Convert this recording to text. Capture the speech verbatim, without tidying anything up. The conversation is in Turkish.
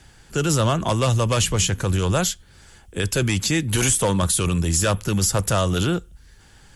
zaman Allah'la baş başa kalıyorlar. E, tabii ki dürüst olmak zorundayız. Yaptığımız hataları